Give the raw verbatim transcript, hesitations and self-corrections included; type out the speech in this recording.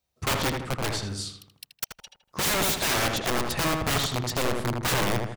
project progresses. Graham Starrett and the ten-person team from Bray